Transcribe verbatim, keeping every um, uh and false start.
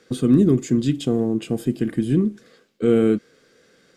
Insomnie, donc tu me dis que tu en, tu en fais quelques-unes. Euh,